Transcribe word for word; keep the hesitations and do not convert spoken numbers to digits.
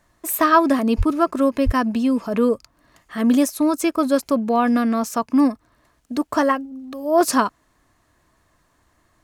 सावधानीपूर्वक रोपेका बिउहरू हामीले सोचेको जस्तो बढ्न नसक्नु दुःखलाग्दो छ।